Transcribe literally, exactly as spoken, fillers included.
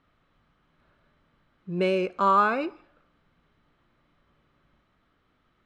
May I?